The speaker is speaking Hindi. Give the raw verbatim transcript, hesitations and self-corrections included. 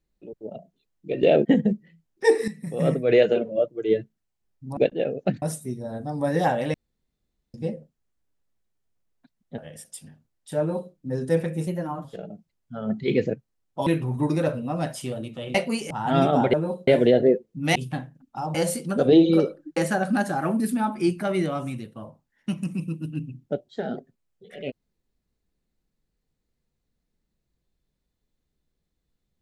वाह, गजब। बहुत बढ़िया सर, बहुत बढ़िया। गजब। मस्त थी यार ना, मजे आ गए लेके। अरे सच में। चलो मिलते हैं फिर किसी दिन और। चलो। हाँ ठीक है सर। और ये ढूंढ ढूंढ के रखूंगा मैं अच्छी वाली पहले, मैं कोई हार हाँ नहीं हाँ, पा रहा। चलो बढ़िया बढ़िया से। मैं, आप ऐसे मतलब कभी। क- ऐसा रखना चाह रहा हूँ जिसमें आप एक का भी जवाब नहीं दे पाओ। अच्छा।